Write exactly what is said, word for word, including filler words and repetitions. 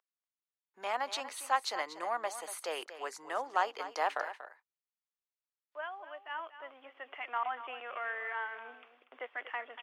Managing such an enormous estate was no light endeavor. Well, without the use of technology or um, different types of